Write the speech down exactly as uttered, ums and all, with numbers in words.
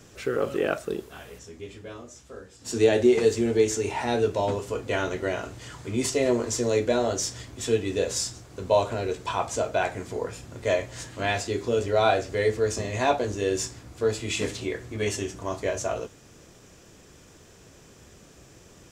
Sure, of the athlete. Nice. So get your balance first. So the idea is you want to basically have the ball of the foot down on the ground. When you stand in single leg balance, you sort of do this. The ball kind of just pops up back and forth. Okay. When I ask you to close your eyes, the very first thing that happens is first you shift here. You basically just come off the outside of the